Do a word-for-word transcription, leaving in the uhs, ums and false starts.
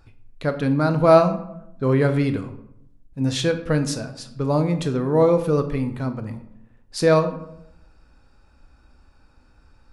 Captain Manuel de Ollavido and the ship Princess, belonging to the Royal Philippine Company, sailed